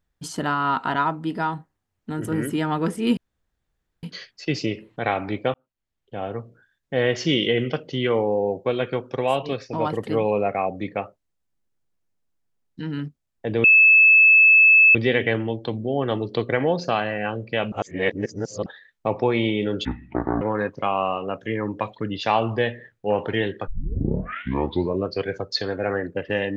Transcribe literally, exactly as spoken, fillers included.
miscela arabica, non so se si Mhm. chiama così. Sì, sì, arabica, chiaro. Eh, sì, e infatti io quella che ho provato Sì, è o stata altre. proprio l'arabica Mhm. e devo dire che è molto buona, molto cremosa e anche a base, ma poi non c'è paragone tra l'aprire un pacco di cialde o aprire il pacchetto dalla torrefazione, veramente. Se